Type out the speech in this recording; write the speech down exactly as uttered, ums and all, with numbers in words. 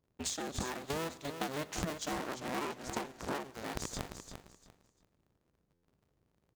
Examples are used in the literature of rights and progress.